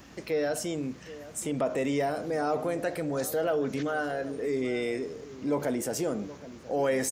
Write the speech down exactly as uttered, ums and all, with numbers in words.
Se queda sin, sin batería. Me he dado cuenta que muestra la última eh, localización. O es